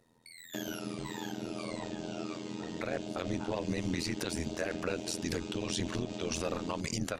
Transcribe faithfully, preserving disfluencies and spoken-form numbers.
Rep habitualment visites d'intèrprets, directors i productors de renom internacional.